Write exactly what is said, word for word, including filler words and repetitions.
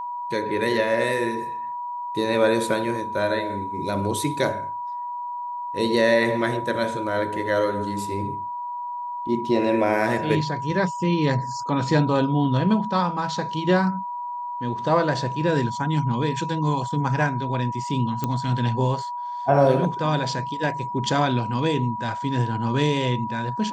Shakira ya es- tiene varios años de estar en la música. Ella es más internacional que Karol G, sí. Y tiene más Sí, experiencia. Shakira sí, es conocida en todo el mundo. A mí me gustaba más Shakira, me gustaba la Shakira de los años noventa. Yo tengo, soy más grande, tengo cuarenta y cinco, no sé cuántos años tenés vos. A mí me gustaba la Shakira que escuchaba en los noventa, fines de los noventa. Después